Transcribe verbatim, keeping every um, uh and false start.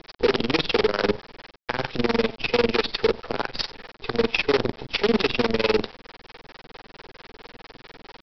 what you used to run after you make changes to a class to make sure that the changes you made